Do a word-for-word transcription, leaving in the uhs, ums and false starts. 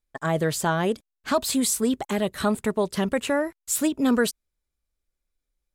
either side helps you sleep at a comfortable temperature. Sleep Number's